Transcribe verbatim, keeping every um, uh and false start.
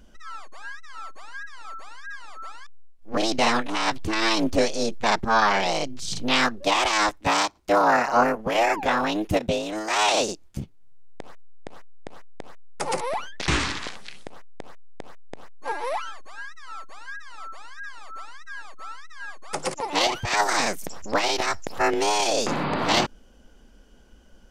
We don't have time to eat the porridge. Now get out that door or we're going to be late. Hey fellas, wait up for me. Hey